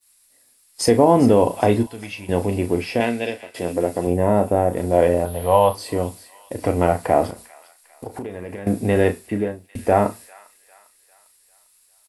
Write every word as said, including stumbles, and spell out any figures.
Secondo, hai tutto vicino, quindi puoi scendere, farti una bella camminata, riandare al negozio e tornare a casa. Oppure nelle, gran- nelle più grandi città